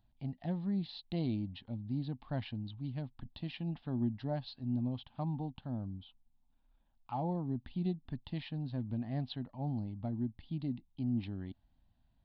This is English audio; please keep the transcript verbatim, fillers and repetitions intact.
In every stage of these oppressions we have petitioned for redress in the most humble terms. Our repeated petitions have been answered only by repeated injury.